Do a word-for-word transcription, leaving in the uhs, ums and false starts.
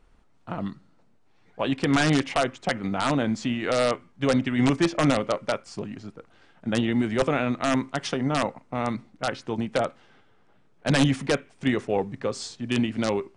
Um, well, you can manually try to track them down and see, uh, do I need to remove this? Oh no, that, that still uses it. And then you remove the other, and um, actually no, um, I still need that. And then you forget three or four because you didn't even know